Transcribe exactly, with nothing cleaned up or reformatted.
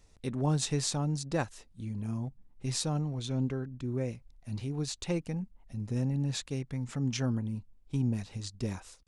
It was his son's death, you know. His son was under Douai, and he was taken, and then in escaping from Germany he met his death.